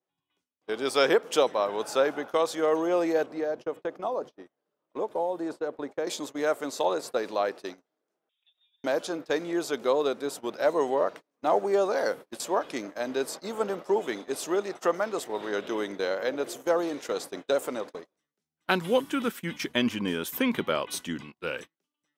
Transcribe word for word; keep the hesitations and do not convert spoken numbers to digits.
It is a hip job, I would say, because you are really at the edge of technology. Look, all these applications we have in solid-state lighting. Imagine ten years ago that this would ever work. Now we are there. It's working, and it's even improving. It's really tremendous what we are doing there, and it's very interesting, definitely. And what do the future engineers think about Student Day?